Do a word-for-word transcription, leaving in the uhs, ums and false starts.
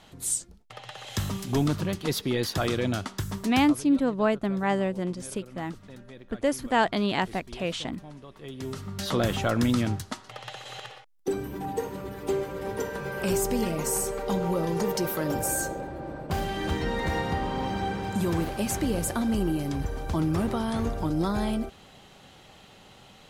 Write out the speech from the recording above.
Գունգտրեք S B S հայերենը. Man seemed to avoid them rather than to seek them, but this without any affectation. slash Armenian S B S, a world of difference. You're with S B S Armenian on mobile, online